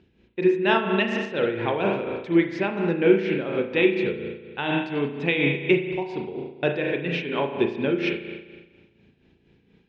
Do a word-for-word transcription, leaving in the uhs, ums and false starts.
It is now necessary, however, to examine the notion of a datum and to obtain, if possible, a definition of this notion.